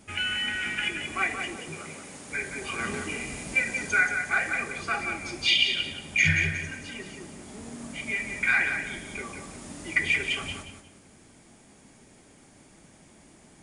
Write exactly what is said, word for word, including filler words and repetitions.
迈出了本行业电子战还没有上岸之前，全世界是铺天盖地的一个宣传。